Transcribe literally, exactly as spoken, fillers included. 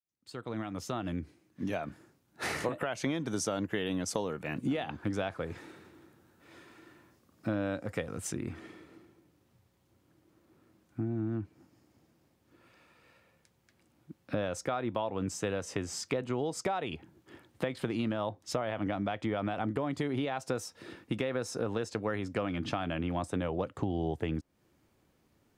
circling around the sun and yeah, or crashing into the sun, creating a solar event. Yeah, exactly. Uh, okay, let's see. Uh, uh, Scotty Baldwin sent us his schedule. Scotty, thanks for the email. Sorry I haven't gotten back to you on that. I'm going to. He asked us, he gave us a list of where he's going in China, and he wants to know what cool things.